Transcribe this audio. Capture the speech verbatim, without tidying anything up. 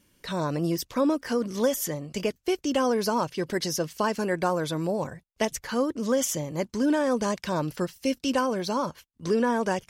dot com and use promo code LISTEN to get fifty dollars off your purchase of five hundred dollars or more. That's code LISTEN at Blue Nile dot com for fifty dollars off. Blue Nile dot